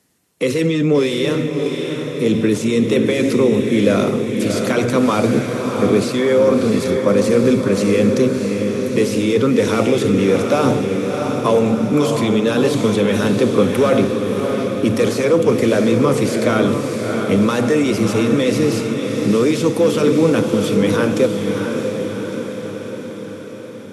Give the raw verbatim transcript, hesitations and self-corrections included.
Ese mismo día, el presidente Petro y la fiscal Camargo, que recibe órdenes al parecer del presidente, decidieron dejarlos en libertad a unos criminales con semejante prontuario. Y tercero, porque la misma fiscal, en más de dieciséis meses, no hizo cosa alguna con semejante